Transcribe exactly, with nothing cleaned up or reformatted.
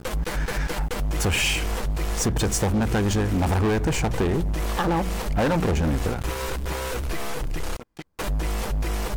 Což si představme tak, že navrhujete šaty. Ano. A jenom pro ženy teda.